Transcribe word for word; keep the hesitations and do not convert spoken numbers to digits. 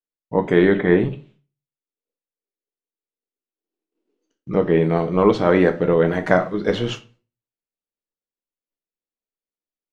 Ok, ok. Ok, no, no lo sabía, pero ven acá. Eso es.